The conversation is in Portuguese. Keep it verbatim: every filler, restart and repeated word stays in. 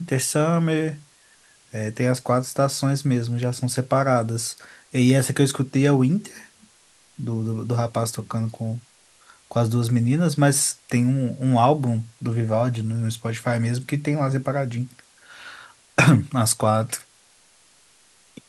Winter, Summer, é, tem as quatro estações mesmo, já são separadas. E essa que eu escutei é o Winter, do, do, do rapaz tocando com, com as duas meninas, mas tem um, um álbum do Vivaldi no Spotify mesmo que tem lá separadinho, as quatro.